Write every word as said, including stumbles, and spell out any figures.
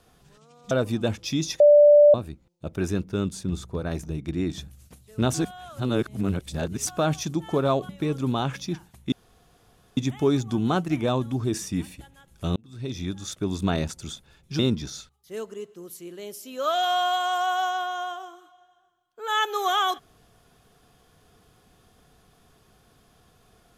Para a vida artística, apresentando-se nos corais da igreja. Nasce parte do coral Pedro Mártir e depois do Madrigal do Recife, ambos regidos pelos maestros Mendes. Seu grito silenciou lá no alto.